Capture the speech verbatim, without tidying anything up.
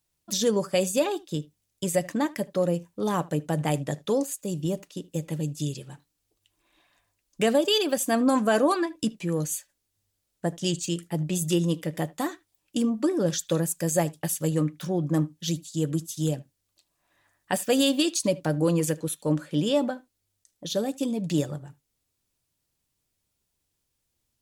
жил у хозяйки, из окна которой лапой подать до толстой ветки этого дерева. Говорили в основном ворона и пес. В отличие от бездельника кота, им было что рассказать о своем трудном житье-бытие, о своей вечной погоне за куском хлеба, желательно белого.